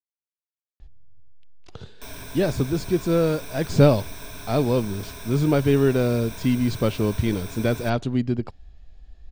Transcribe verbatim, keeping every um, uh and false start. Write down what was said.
Yeah, so this gets a X L. I love this. This is my favorite uh, T V special of Peanuts, and that's after we did the